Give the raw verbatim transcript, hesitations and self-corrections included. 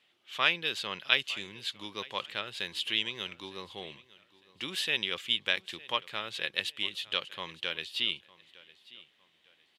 Find us on iTunes, Google Podcasts, and streaming on Google Home. Do send your feedback to podcast at s p h dot com dot s g.